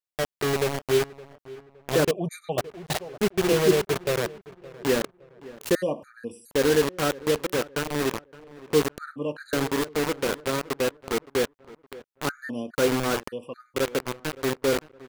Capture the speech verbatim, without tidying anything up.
ya da uç olan bir ya şey yapıyoruz. Ya böyle bir tatil yapacaksan ne bileyim. Çocuk bırakacağım birisi olur da daha da belki kayınvalideye falan bırakabilirsin. Çocuklar